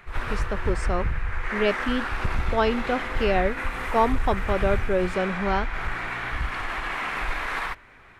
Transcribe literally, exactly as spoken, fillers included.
পৃষ্ঠপোষক, rapid point of care, কম সম্পদৰ প্ৰয়োজন হোৱা